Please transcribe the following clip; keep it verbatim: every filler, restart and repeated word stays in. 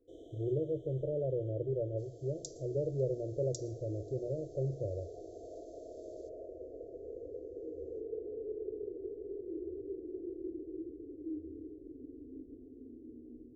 Bulego zentralaren ardura nagusia alderdiaren antolakuntza nazionala zaintzea da.